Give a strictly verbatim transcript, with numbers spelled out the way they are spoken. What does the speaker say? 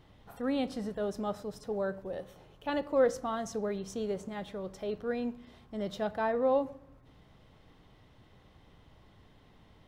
three inches of those muscles to work with. Kind of corresponds to where you see this natural tapering in the chuck eye roll.